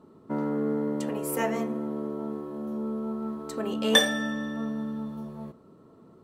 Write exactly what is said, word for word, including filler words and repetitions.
twenty-seven, twenty-eight,